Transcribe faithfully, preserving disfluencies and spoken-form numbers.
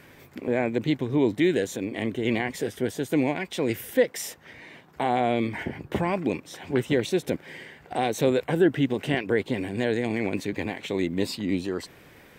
uh, the people who will do this and, and gain access to a system will actually fix um, problems with your system uh, so that other people can't break in, and they're the only ones who can actually misuse your